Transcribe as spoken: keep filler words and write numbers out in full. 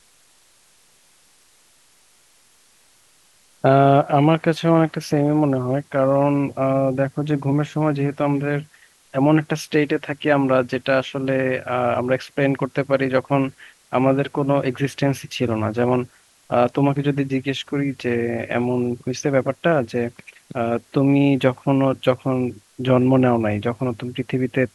আহ আমার কাছে অনেকটা সেমই মনে হয়, কারণ আহ দেখো যে ঘুমের সময় যেহেতু আমাদের এমন একটা স্টেটে থাকি আমরা, যেটা আসলে আহ, আমরা এক্সপ্লেন করতে পারি যখন আমাদের কোনো এক্সিস্টেন্সই ছিল না। যেমন আহ, তোমাকে যদি জিজ্ঞেস করি যে এমন হয়েছে ব্যাপারটা যে আহ, তুমি যখন যখন জন্ম নেও নাই, যখন তুমি পৃথিবীতে